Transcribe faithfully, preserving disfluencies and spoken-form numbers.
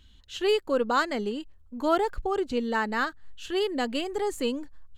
શ્રી કુરબાન અલી, ગોરખપુર જિલ્લાના શ્રી નગેન્દ્ર સિંઘ